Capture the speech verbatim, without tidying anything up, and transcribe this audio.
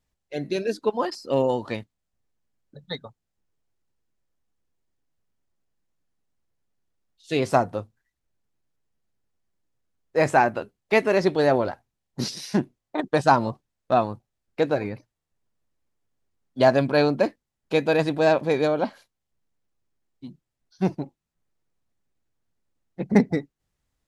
¿Entiendes cómo es o qué? ¿Me explico? Sí, exacto. Exacto. ¿Qué tú harías si pudiera volar? Empezamos. Vamos. ¿Qué tú harías? Ya te pregunté. ¿Qué tú harías si pudiera, pudiera volar?